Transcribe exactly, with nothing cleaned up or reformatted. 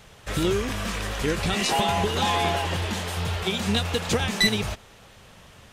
Blue, here comes Fahnbulleh, eating up the track, and he